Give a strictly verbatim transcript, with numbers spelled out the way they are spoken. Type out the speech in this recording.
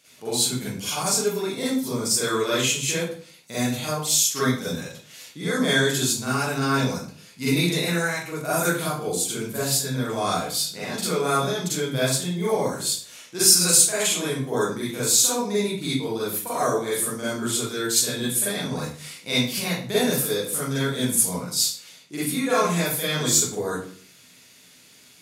who can positively influence their relationship and help strengthen it. Your marriage is not an island. You need to interact with other couples to invest in their lives and to allow them to invest in yours. This is especially important because so many people live far away from members of their extended family and can't benefit from their influence. If you don't have family support,